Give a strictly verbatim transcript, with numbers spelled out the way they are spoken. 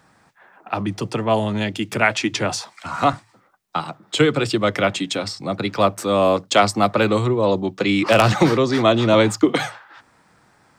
aby to trvalo nejaký kratší čas. Aha. A čo je pre teba kratší čas? Napríklad čas na predohru alebo pri ranom rozjímaní na vecku?